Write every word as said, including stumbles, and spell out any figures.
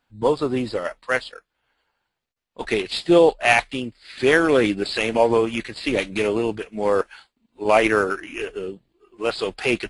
Both of these are at pressure. Okay, it's still acting fairly the same, although you can see I can get a little bit more lighter, uh, less opaque